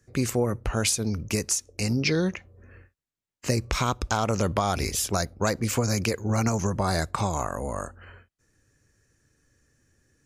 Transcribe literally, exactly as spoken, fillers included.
before a person gets injured, they pop out of their bodies, like right before they get run over by a car or